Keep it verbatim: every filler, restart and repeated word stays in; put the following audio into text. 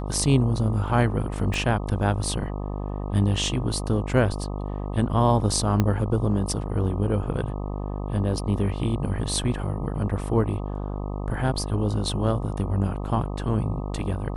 The scene was on the high road from Shap to Vavasor, and as she was still dressed in all the somber habiliments of early widowhood, and as neither he nor his sweetheart were under forty, perhaps it was as well that they were not caught towing together